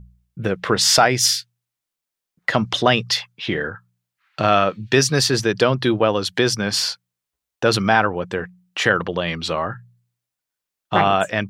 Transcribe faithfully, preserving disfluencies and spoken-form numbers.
the precise complaint here. Uh, businesses that don't do well as business, doesn't matter what their charitable aims are. Right. Uh, and